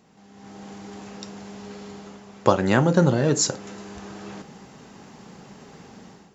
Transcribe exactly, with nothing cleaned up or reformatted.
парням это нравится